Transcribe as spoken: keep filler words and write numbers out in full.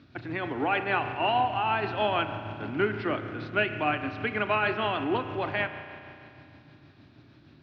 Helmet right now, all eyes on the new truck, the snake bite. And speaking of eyes on, look what happened.